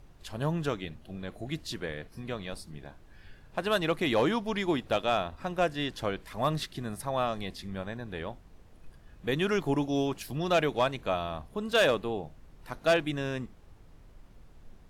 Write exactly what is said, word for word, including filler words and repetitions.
전형적인 동네 고깃집의 풍경이었습니다. 하지만 이렇게 여유 부리고 있다가 한 가지 절 당황시키는 상황에 직면했는데요. 메뉴를 고르고 주문하려고 하니까 혼자여도 닭갈비는